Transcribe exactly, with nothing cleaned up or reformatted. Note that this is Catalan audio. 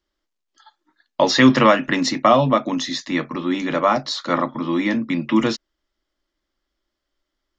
El seu treball principal va consistir a produir gravats que reproduïen pintures.